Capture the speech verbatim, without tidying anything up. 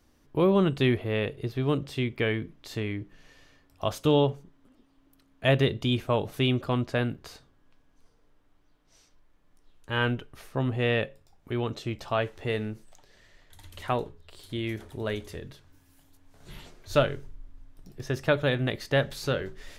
what we want to do here is we want to go to our store, edit default theme content, and from here we want to type in calculated. So it says calculated next steps. So